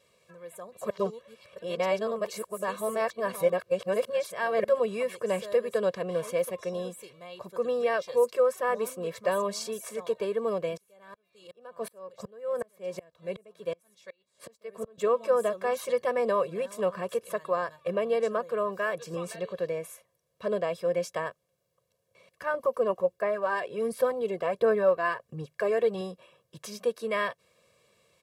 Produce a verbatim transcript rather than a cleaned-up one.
偉大なのは中古だホメアがせだけ人的に最も裕福な人々のための政策に国民や公共サービスに負担を強い続けているものです。今こそこのような政治は止めるべきです。そしてこの状況を打開するための唯一の解決策はエマニュエル・マクロンが辞任することです。パの代表でした。韓国の国会はユン・ソンニョル大統領がみっか夜に一時的な